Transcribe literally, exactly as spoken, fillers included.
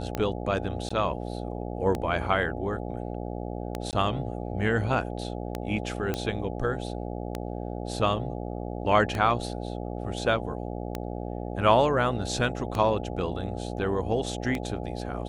built by themselves or by hired workmen. Some mere huts, each for a single person. Some large houses for several. And all around the Central College buildings there were whole streets of these houses.